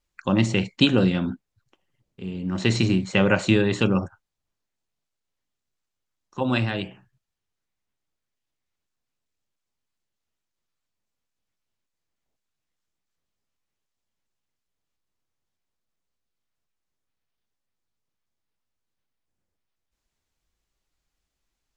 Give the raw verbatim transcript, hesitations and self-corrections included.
con ese estilo, digamos. Eh, no sé si, si habrá sido eso los... ¿Cómo es ahí?